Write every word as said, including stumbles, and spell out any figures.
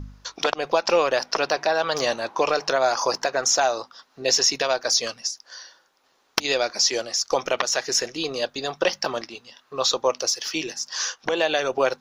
Duerme cuatro horas, trota cada mañana, corre al trabajo, está cansado, necesita vacaciones. Pide vacaciones, compra pasajes en línea, pide un préstamo en línea, no soporta hacer filas, vuela al aeropuerto.